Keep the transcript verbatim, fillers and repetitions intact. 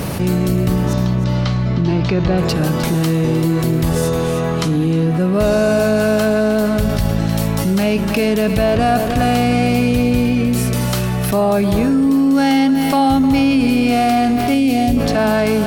Make a better place. Heal the world, make it a better place for you and for me and the entire